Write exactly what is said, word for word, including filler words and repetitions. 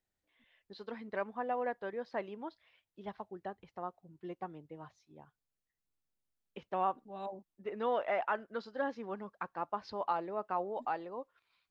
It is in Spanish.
Nosotros entramos al laboratorio, salimos y la facultad estaba completamente vacía. Estaba, wow. de- no, eh, a- nosotros así, bueno, acá pasó algo, acá hubo algo.